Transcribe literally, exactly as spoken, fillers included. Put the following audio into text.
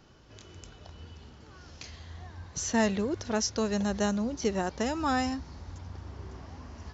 салют в ростове на дону девятое мая